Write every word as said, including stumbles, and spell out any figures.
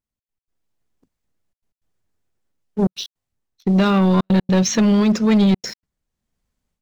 Que da hora, deve ser muito bonito.